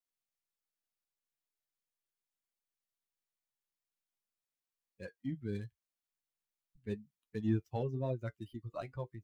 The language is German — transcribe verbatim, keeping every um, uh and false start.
Ja, übel. Wenn wenn die zu Hause war und sagte: „Ich gehe kurz einkaufen“, ich